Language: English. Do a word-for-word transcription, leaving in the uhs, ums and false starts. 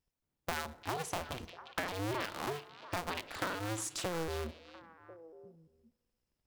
Well, basically, I know, but when it comes to